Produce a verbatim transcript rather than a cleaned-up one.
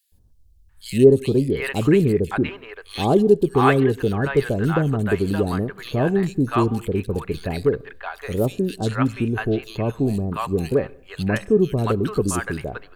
ஏறக்குறைய அதே நேரத்தில் ஆயிரத்தி தொள்ளாயிரத்தி நாற்பத்தி ஐந்தாம் ஆண்டு வெளியான ஷாவோன் கி கோரி திரைப்படத்திற்காக ரஃபி அஜி தில் ஹோ காபூ மேன் என்ற மற்றொரு பாடலை பதிவு செய்தார்.